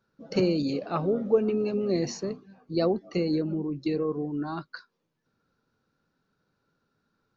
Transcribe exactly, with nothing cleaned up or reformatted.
yawuteye ahubwo ni mwe mwese yawuteye mu rugero runaka